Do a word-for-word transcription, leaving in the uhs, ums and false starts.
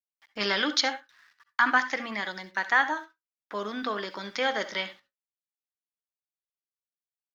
En la lucha, ambas terminaron empatadas por un doble conteo de tres.